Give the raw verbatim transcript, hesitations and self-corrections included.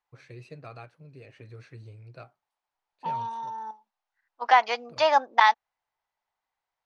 谁先到达终点谁就是赢的，这样子。嗯，我感觉你对。这个难